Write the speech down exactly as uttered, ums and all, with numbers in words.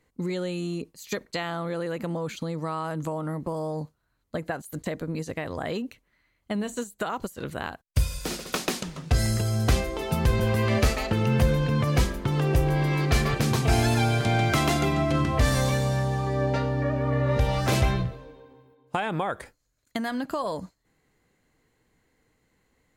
really stripped down, really like emotionally raw and vulnerable. Like that's the type of music I like. And this is the opposite of that. Hi, I'm Mark. And I'm Nicole.